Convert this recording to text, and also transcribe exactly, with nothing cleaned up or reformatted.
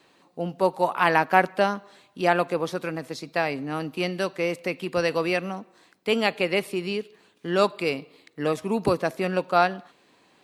un poco a la carta y a lo que vosotros necesitáis. No entiendo que este equipo de gobierno tenga que decidir lo que los grupos de acción local